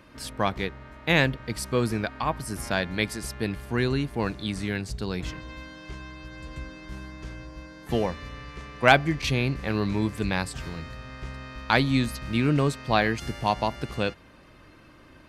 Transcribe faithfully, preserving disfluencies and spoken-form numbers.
sprocket, and exposing the opposite side makes it spin freely for an easier installation. four. Grab your chain and remove the master link. I used needle nose pliers to pop off the clip,